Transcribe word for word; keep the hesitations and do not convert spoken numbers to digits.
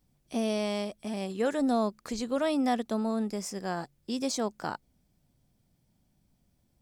えーえー、夜のくじ頃になると思うんですが、いいでしょうか。